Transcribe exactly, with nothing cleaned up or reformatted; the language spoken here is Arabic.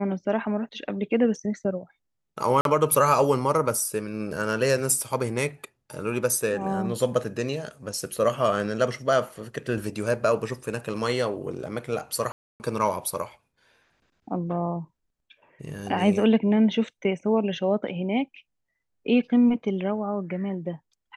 انا الصراحه ما روحتش قبل كده، بس نفسي اروح. او انا برضو بصراحه اول مره، بس من انا ليا ناس صحابي هناك قالوا لي بس اه. نظبط الدنيا. بس بصراحه انا لا بشوف بقى في فكره الفيديوهات بقى، وبشوف هناك الميه والاماكن، لا بصراحه مكان روعه بصراحه الله. عايزه يعني. اقول لك ان انا شفت صور لشواطئ هناك. ايه قمه الروعه والجمال ده.